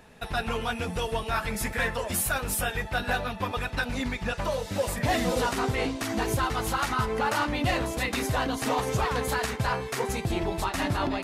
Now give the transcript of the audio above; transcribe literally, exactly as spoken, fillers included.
Tanong ano daw ang aking sikreto, isang salita lang ang pamagat ng himig na to, positibo. Heto na kami, nagsama-sama, Carabiners, ladies, ganos, lost, right, nagsalita, positibong pananaw ay